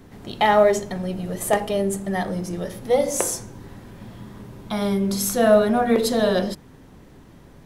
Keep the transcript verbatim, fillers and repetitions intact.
the hours and leave you with seconds, and that leaves you with this. And so in order to